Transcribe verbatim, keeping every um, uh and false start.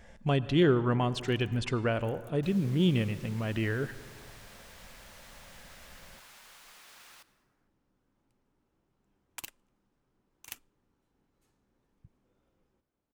My dear, remonstrated Mister Rattle, I didn't mean anything, my dear.